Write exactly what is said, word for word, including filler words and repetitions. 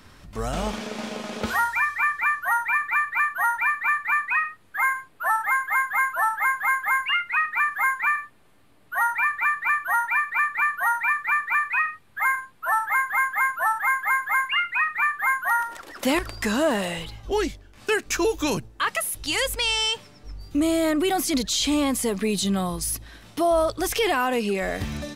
Bro? They're good. Oi, they're too good. Excuse me. Man, we don't stand a chance at regionals. But let's get out of here.